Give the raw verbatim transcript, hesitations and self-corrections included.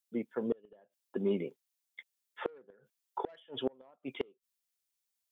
be permitted at the meeting. Further, questions will not be taken